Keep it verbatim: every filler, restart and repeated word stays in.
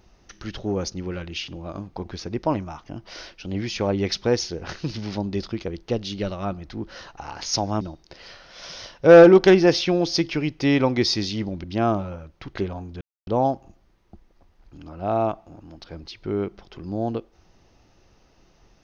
Plus trop à ce niveau-là les Chinois, hein. Quoique ça dépend les marques, hein. J'en ai vu sur AliExpress, ils vous vendent des trucs avec quatre giga de RAM et tout, à cent vingt non. Euh, localisation, sécurité, langue et saisie, bon bien euh, toutes les langues dedans. Voilà, on va montrer un petit peu pour tout le monde.